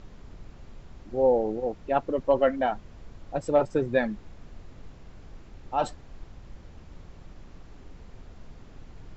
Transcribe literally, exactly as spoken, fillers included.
वो वो क्या प्रोपोगंडा, अस वर्सेस देम। आज